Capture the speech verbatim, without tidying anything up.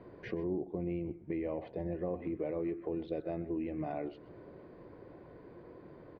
شروع کنیم به یافتن راهی برای پل زدن روی مرز.